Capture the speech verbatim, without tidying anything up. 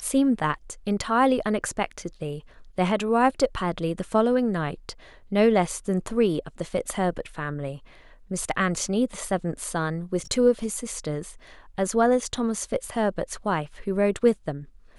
It seemed that, entirely unexpectedly, they had arrived at Padley the following night no less than three of the Fitzherbert family, Mister Anthony, the seventh son, with two of his sisters, as well as Thomas Fitzherbert's wife, who rode with them.